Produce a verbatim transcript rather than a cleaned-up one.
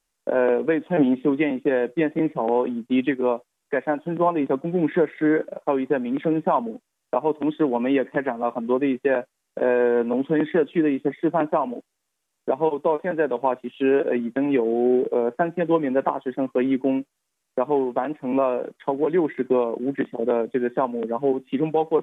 呃为村民修建一些变心桥以及这个改善村庄的一些公共设施，还有一些民生项目。然后同时我们也开展了很多的一些呃农村社区的一些示范项目。然后到现在的话，其实呃已经有呃三千多名的大学生和义工，然后完成了超过六十个五指桥的这个项目，然后其中包括